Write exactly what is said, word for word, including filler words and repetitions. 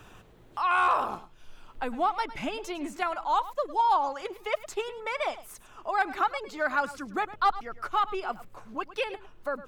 Ah! I want my paintings down off the wall in fifteen minutes, or I'm coming to your house to rip up your copy of Quicken for